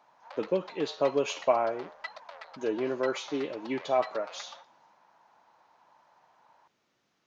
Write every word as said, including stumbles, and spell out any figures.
The book is published by the University of Utah Press.